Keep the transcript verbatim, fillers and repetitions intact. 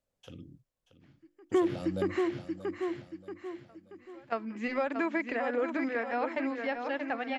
مش اللي عندنا. طب دي برضو فكرة، الأردن بيرجعوا حلو فيها في شهر تمانية